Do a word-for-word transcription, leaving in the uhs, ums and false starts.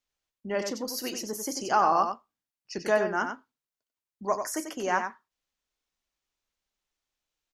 Notable sweets of the city are Trigona, Roxakia,